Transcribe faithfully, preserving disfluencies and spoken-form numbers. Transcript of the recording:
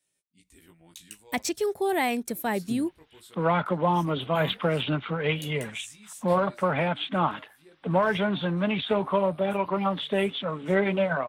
A cikin korayen tufa biyu, Barack Obama was vice president for eight years, or perhaps not. The margins in many so-called battleground states are very narrow.